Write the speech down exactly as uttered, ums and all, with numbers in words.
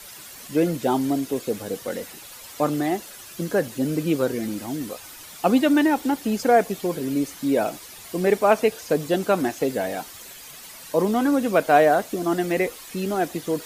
जो इन जामवंतों से भरे पड़े हैं और मैं इनका जिंदगी भर ऋणी रहूँगा। अभी जब मैंने अपना तीसरा एपिसोड रिलीज़ किया तो मेरे पास एक सज्जन का मैसेज आया और उन्होंने मुझे बताया कि उन्होंने मेरे तीनों एपिसोड